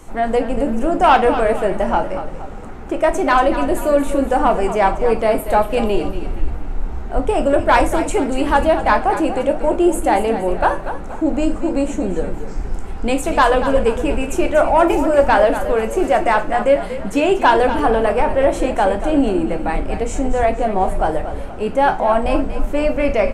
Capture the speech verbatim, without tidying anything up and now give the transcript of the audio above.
আপনাদের কিন্তু দ্রুত অর্ডার করে ফেলতে হবে, ঠিক আছে? না হলে কিন্তু সোল্ড শুনতে হবে যে আপু এটা স্টকে নেই। ওকে, এগুলো প্রাইস হচ্ছে দুই হাজার টাকা, যেহেতু এটা কোটি স্টাইলের বোরকা, খুবই খুবই সুন্দর। নেক্সট কালারগুলো দেখিয়ে দিচ্ছি। এটার অনেকগুলো কালার করেছি যাতে আপনাদের যেই কালার ভালো লাগে আপনারা সেই কালারটাই নিয়ে নিতে পারেন। এটা সুন্দর একটা মফ কালার, এটা অনেক ফেভারিট।